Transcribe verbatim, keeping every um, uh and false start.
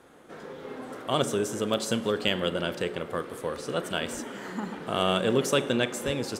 Honestly, this is a much simpler camera than I've taken apart before, so that's nice. Uh, it looks like the next thing is just